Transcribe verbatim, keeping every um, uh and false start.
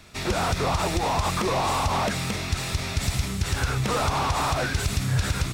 As I walk on, burn